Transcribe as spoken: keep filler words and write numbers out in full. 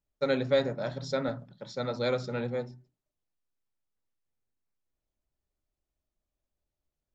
السنة اللي فاتت، آخر سنة آخر سنة صغيرة السنة اللي فاتت.